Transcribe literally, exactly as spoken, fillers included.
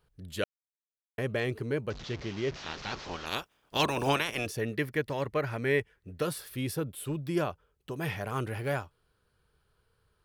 जब मैंने बैंक में बच्चे के लिए खाता खोला और उन्होंने इंसेंटिव के तौर पर हमें दस फीसद सूद दिया तो मैं हैरान रह गया।